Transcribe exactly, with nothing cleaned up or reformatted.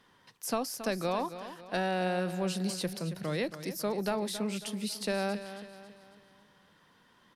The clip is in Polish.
Co z tego e, włożyliście w ten projekt i co udało się rzeczywiście